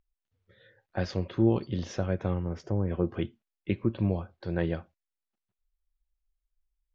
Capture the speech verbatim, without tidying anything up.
À son tour, il s'arrêta un instant et reprit: — Écoute-moi, Tonaïa.